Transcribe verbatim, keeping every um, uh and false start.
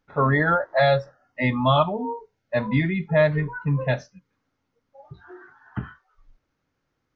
career as a model and beauty pageant contestant.